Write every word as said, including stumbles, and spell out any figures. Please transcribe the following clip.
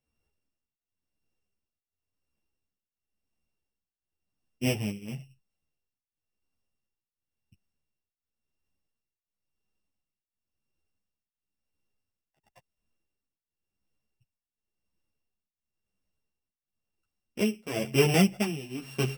Uhum. Então, eu não conheço